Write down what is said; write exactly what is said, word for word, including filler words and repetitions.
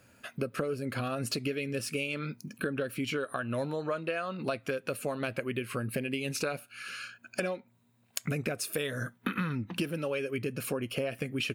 the pros and cons to giving this game, Grimdark Future, our normal rundown, like the, the format that we did for Infinity and stuff. I don't think that's fair. Given the way that we did the forty K, I think we should